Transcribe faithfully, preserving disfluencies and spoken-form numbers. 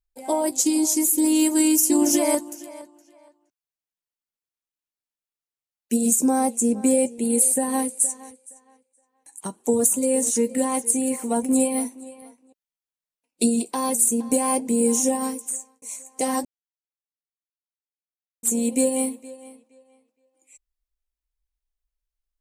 Очень счастливый сюжет. Письма тебе писать, а после сжигать их в огне и от себя бежать. Так тебе